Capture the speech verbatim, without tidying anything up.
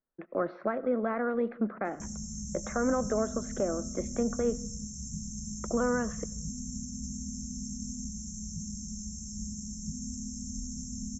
or slightly laterally compressed. The terminal dorsal scales distinctly pleuros